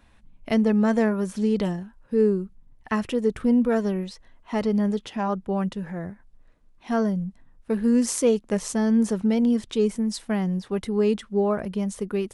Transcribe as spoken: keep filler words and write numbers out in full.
And their mother was Leda, who, after the twin brothers, had another child born to her, Helen, for whose sake the sons of many of Jason's friends were to wage war against the great